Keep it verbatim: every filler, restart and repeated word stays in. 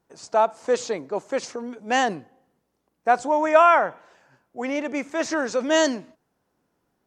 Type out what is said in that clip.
Stop fishing. Go fish for men. That's what we are. We need to be fishers of men.